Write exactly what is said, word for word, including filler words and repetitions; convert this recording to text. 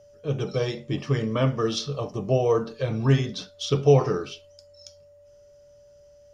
a debate between members of the board and Reid's supporters.